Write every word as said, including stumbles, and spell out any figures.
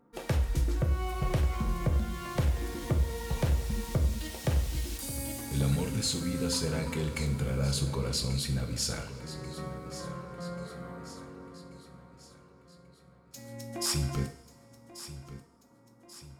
El amor de su vida será aquel que entrará a su corazón sin avisar, sin pedir, sin pedir, sin pedir.